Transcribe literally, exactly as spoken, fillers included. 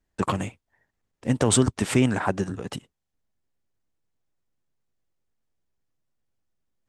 تقنية. انت وصلت فين لحد دلوقتي؟